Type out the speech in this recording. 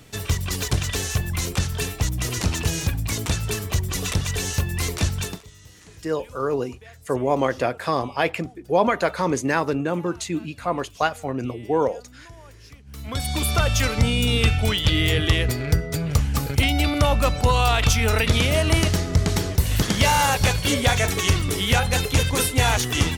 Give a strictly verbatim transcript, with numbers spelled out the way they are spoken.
Still early for Walmart dot com. I can Walmart dot com is now the number two e-commerce platform in the world. Мы с куста чернику ели и немного почернели. Ягодки, ягодки, ягодки вкусняшки.